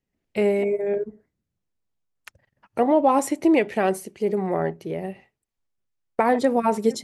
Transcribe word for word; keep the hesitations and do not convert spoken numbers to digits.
Ee, Ama bahsettim ya prensiplerim var diye. Bence vazgeç